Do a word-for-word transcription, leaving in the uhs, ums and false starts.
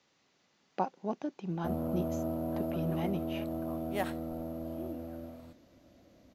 But water demand needs to be managed. Yeah.